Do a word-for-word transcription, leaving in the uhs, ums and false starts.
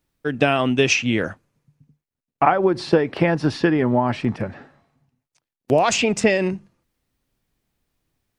down this year? I would say Kansas City and Washington. Washington